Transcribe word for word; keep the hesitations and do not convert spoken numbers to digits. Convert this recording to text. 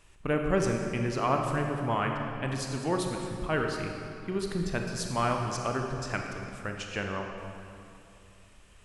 But at present, in his odd frame of mind and his divorcement from piracy, he was content to smile his utter contempt of the French general.